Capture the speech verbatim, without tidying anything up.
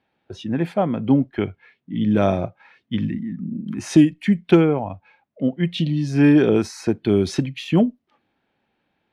fascinait les femmes. Donc, euh, il a, il, il- ses tuteurs ont utilisé euh, cette euh, séduction